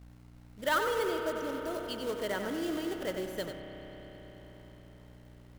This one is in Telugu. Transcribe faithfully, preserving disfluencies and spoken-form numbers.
గ్రామీణ నేపథ్యంతో ఇది ఒక రమణీయమైన ప్రదేశం.